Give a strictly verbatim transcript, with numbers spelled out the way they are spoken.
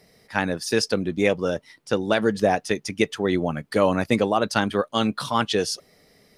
kind of system to be able to to leverage that to, to get to where you want to go. And I think a lot of times we're unconscious